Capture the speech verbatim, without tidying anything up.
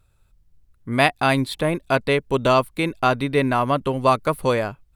ਮੈਂ ਆਈਨਸਟਾਈਨ ਅਤੇ ਪੁਦਾਵਕਿਨ ਆਦਿ ਦੇ ਨਾਵਾਂ ਤੋਂ ਵਾਕਫ ਹੋਇਆ.